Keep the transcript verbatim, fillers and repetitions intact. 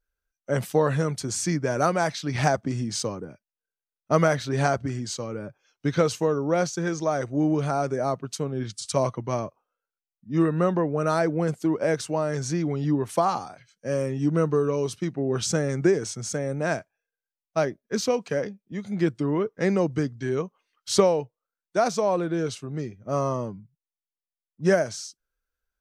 And for him to see that, I'm actually happy he saw that. I'm actually happy he saw that. Because for the rest of his life, we will have the opportunity to talk about, you remember when I went through X, Y, and Z when you were five, and you remember those people were saying this and saying that. Like, it's okay. You can get through it. Ain't no big deal. So that's all it is for me. Um, yes,